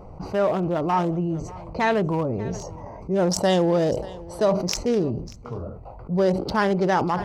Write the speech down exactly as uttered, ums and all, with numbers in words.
fell under a lot of these categories. You know what I'm saying? With self-esteem, correct. With trying to get out my